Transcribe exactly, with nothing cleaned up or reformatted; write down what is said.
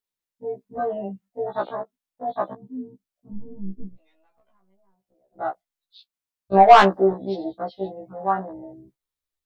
ก็เลยคือนะคะพักก็จะทำให้ทำให้มันดีแล้วก็ทำให้งานเสร็จแบบเมื่อวานกูอยู่ประชุมทั้งวันเลย